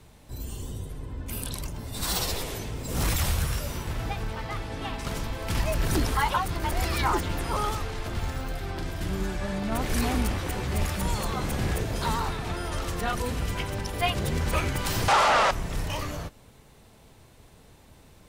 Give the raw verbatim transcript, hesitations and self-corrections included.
My ultimate is charging. You were not meant to break me. Double. Thank you.